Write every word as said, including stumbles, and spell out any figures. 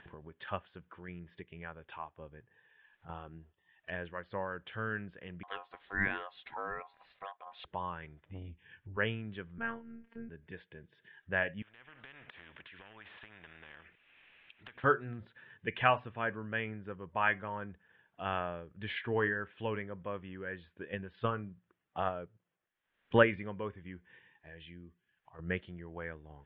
with tufts of green sticking out the top of it. Um, as Rysara turns and begins to frown towards the front of spine, the range of mountains in the distance that you've never been to, but you've always seen them there. The curtains, the calcified remains of a bygone uh, destroyer floating above you, as the, and the sun uh, blazing on both of you as you are making your way along.